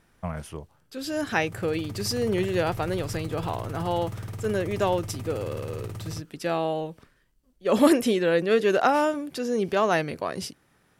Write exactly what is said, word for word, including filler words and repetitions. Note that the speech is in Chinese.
上来说，就是还可以，就是你就觉得反正有声音就好了。然后真的遇到几个就是比较有问题的人，你就会觉得啊，就是你不要来也没关系。